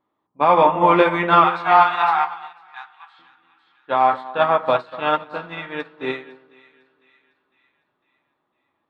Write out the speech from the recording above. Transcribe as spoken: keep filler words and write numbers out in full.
भवमूलविनाशाय शाष्टः पश्यन्त निवृत्ते